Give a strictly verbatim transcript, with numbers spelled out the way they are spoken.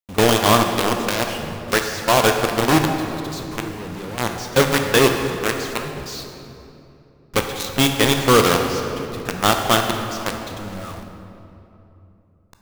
going on in the old fashion. Grace's father kept alluding to his disapproval of the alliance every day with Grace's friends. But to speak any further on the subject he could not find it in his heart to do now.